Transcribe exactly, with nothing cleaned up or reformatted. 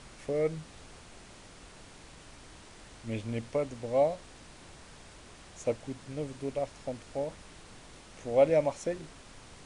Phone. Mais je n'ai pas de bras. Ça coûte neuf dollars trente-trois pour aller à Marseille.